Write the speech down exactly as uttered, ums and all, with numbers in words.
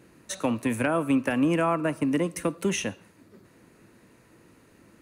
Komt uw vrouw, vindt dat niet raar dat je direct gaat douchen?